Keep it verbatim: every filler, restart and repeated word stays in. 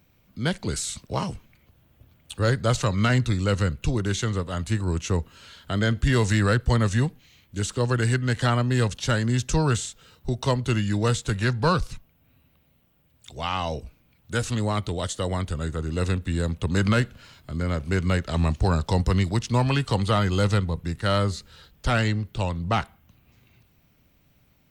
necklace. Wow. Right? That's from nine to eleven, two editions of Antique Roadshow. And then P O V, right? Point of view. Discover the hidden economy of Chinese tourists who come to the U S to give birth. Wow. Definitely want to watch that one tonight at eleven p.m. to midnight. And then at midnight, Amanpour and Company, which normally comes on eleven, but because time turned back,